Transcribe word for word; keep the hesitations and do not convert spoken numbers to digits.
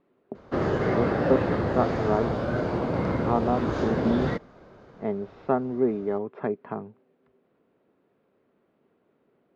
Roasted Duck Rice, Talam Ubi, and Shan Rui Yao Cai Tang.